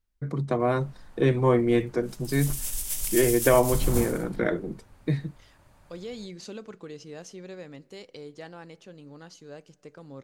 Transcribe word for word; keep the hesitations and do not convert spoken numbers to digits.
reportaba eh, movimiento, entonces eh, daba mucho miedo realmente. Oye, y solo por curiosidad, sí brevemente, eh, ya no han hecho ninguna ciudad que esté como